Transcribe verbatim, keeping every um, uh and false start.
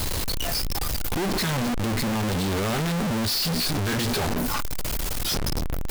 Aucun document médiéval ne cite d'habitants.